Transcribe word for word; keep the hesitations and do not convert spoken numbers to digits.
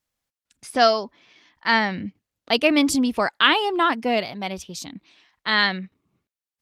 So, um, like I mentioned before, I am not good at meditation. Um,